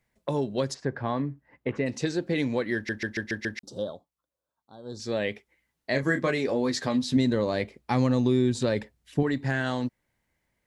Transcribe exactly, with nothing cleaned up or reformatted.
Oh, what's to come? It's anticipating what your tail. I was like, everybody always comes to me. They're like, I want to lose like forty pounds.